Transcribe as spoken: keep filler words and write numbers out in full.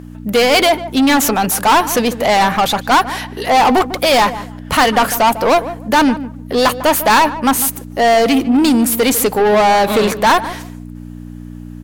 Det er det ingen som ønsker, så vidt jeg har sjekket. Abort er per dags dato den letteste, mest, minst risikofylte